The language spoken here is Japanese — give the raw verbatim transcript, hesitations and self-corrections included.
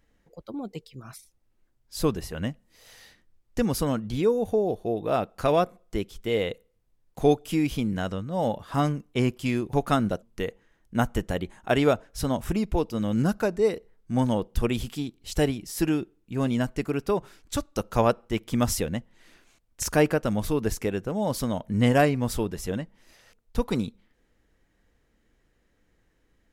こともできます。そうですよね。でもその利用方法が変わってきて、高級品などの半永久保管だってなってたり、あるいはそのフリーポートの中で物を取引したりするようになってくると、ちょっと変わってきますよね。使い方もそうですけれども、その狙いもそうですよね。特に